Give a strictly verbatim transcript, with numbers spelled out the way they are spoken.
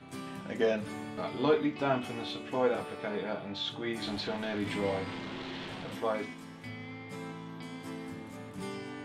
Again, right, lightly dampen the supplied applicator and squeeze until nearly dry. Apply